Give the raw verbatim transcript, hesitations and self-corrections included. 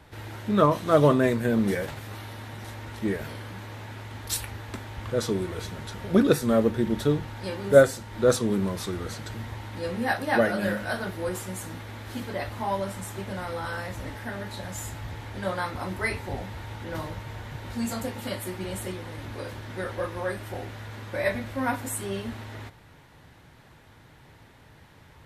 No, not gonna name him yet. Yeah. That's what we listening to. We listen to other people too. Yeah, we that's that's what we mostly listen to. Yeah, we have we have right other now. other voices and people that call us and speak in our lives and encourage us. You know, and I'm I'm grateful. You know, please don't take offense if you didn't say your name, but we're we're grateful for every prophecy